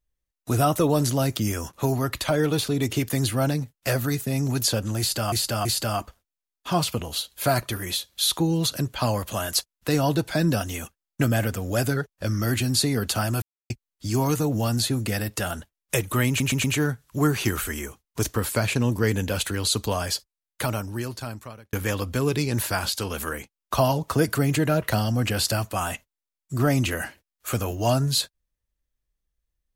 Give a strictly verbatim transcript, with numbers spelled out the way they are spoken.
Without the ones like you, who work tirelessly to keep things running, everything would suddenly stop, stop, stop. Hospitals, factories, schools, and power plants, they all depend on you. No matter the weather, emergency, or time of day, you're the ones who get it done. At Grainger, we're here for you with professional-grade industrial supplies. Count on real-time product availability and fast delivery. Call, click Grainger dot com, or just stop by. Grainger, for the ones